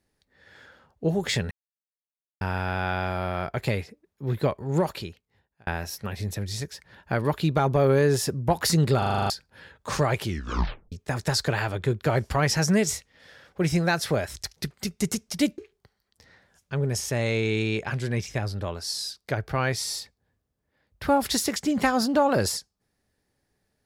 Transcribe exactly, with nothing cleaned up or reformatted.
Auction. Uh, okay, we've got Rocky. Uh, it's nineteen seventy-six. Uh, Rocky Balboa's boxing gloves. Crikey. That, that's got to have a good guide price, hasn't it? What do you think that's worth? I'm going to say one hundred eighty thousand dollars. Guide price, twelve to sixteen thousand dollars.